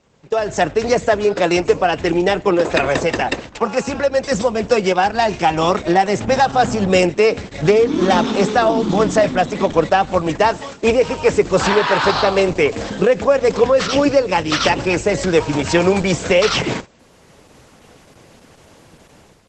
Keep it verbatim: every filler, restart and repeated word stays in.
El sartén ya está bien caliente para terminar con nuestra receta, porque simplemente es momento de llevarla al calor. La despega fácilmente de la, esta bolsa de plástico cortada por mitad y deje que se cocine perfectamente. Recuerde, como es muy delgadita, que esa es su definición, un bistec,